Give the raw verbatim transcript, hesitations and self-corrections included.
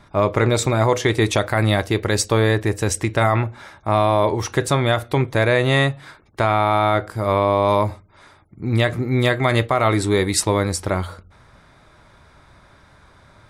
Pre mňa sú najhoršie tie čakania, tie prestoje, tie cesty tam. Už keď som ja v tom teréne, tak nejak, nejak ma neparalizuje vyslovene strach.